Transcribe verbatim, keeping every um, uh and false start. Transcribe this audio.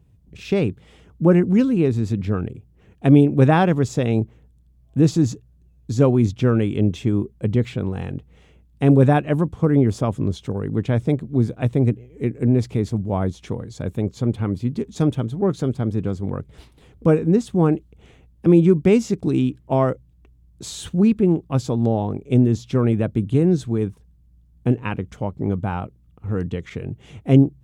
shape. What it really is is a journey. I mean, without ever saying, this is Zoe's journey into addiction land, and without ever putting yourself in the story, which I think was, I think in, in this case, a wise choice. I think sometimes you do, sometimes it works, sometimes it doesn't work. But in this one, I mean, you basically are sweeping us along in this journey that begins with an addict talking about her addiction. And